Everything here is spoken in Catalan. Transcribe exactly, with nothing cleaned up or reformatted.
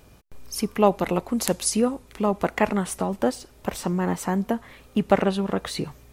Si plou per la Concepció, plou per Carnestoltes, per Setmana Santa i per Resurrecció.